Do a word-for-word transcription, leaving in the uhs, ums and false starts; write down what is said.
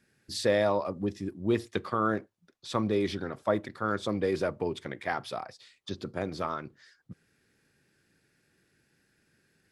sail with with the current. Some days you're going to fight the current. Some days that boat's going to capsize. It just depends on